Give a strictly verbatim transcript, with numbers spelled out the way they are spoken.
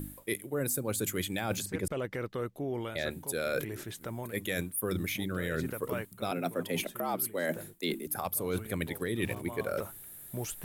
we're in a similar situation now just because, and uh, again, for the machinery or for not enough rotation of crops where the, the topsoil is becoming degraded and we could uh,